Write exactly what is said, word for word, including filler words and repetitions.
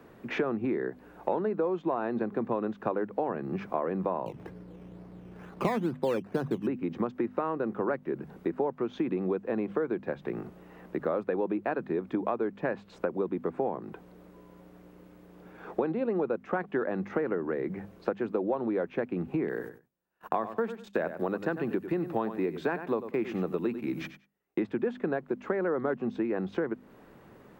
Shown here, only those lines and components colored orange are involved. Causes for excessive leakage must be found and corrected before proceeding with any further testing, because they will be additive to other tests that will be performed. When dealing with a tractor and trailer rig, such as the one we are checking here, our first step when attempting to pinpoint the exact location of the leakage is to disconnect the trailer emergency and service...